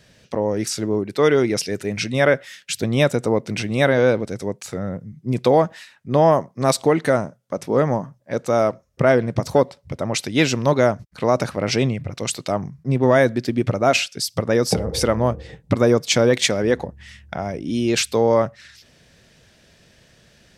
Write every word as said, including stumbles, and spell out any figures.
про их целевую аудиторию, если это инженеры, что нет, это вот инженеры, вот это вот э, не то. Но насколько, по-твоему, это правильный подход? Потому что есть же много крылатых выражений про то, что там не бывает би ту би продаж, то есть продается все равно, продает человек человеку, и что